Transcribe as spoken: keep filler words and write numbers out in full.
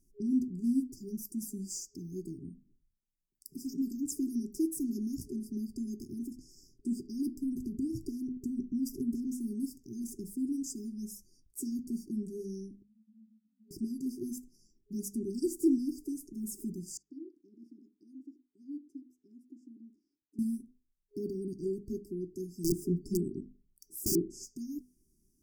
und wie kannst du sie steigern? Ich habe mir ganz viele Notizen gemacht und ich möchte heute einfach durch alle Punkte durchgehen. Du musst in dem Sinne nicht alles erfüllen, schau, was zeitlich in dir möglich ist, was du leisten möchtest, was für dich stimmt. Aber ich habe einfach alle Tipps aufgeschrieben, die bei deiner A P Quote helfen können. So, start